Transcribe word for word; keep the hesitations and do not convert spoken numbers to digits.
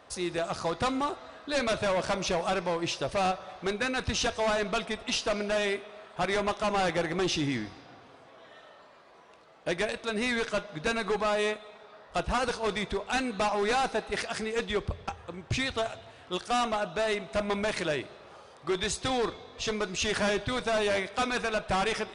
سيدة أخو تمه لمثا وخمسة وأربعة واشتفا من دنة الشقوائم بلكت اشتا مني هر يوم قاما يقرق منشي هيوي قالت لن هيوي قد دنا قباية قد هذا أوديتو أنبع وياثت أخني أديو بشيطة القامة باي تم مخلي قدستور شمت مشي خايتوثا يا قمث بتاريخ